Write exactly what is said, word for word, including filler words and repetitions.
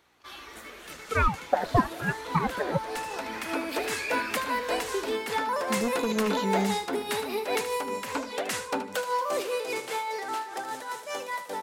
Буква Ю.